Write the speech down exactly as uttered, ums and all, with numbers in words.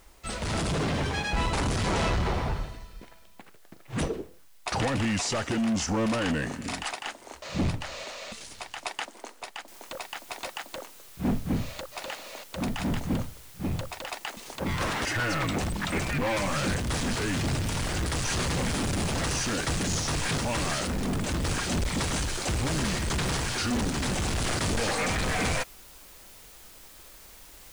Twenty seconds remaining. Ten, nine, eight, six, five, three, two, one.